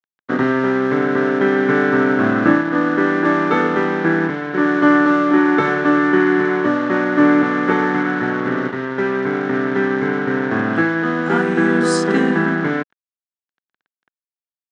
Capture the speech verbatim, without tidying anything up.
Are you still